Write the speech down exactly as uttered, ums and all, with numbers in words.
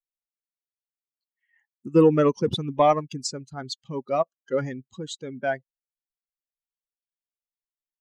The little metal clips on the bottom can sometimes poke up. Go ahead and push them back